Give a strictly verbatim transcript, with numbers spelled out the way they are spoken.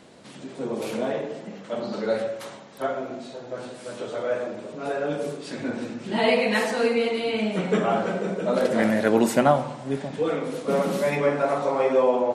Esto cuando vengáis, cuando vengáis. Nacho saca de punto. Dale, dale. Dale, que Nacho hoy viene... Vale, dale. Viene revolucionado. Bueno, bueno, me di cuenta, Nacho ha ido...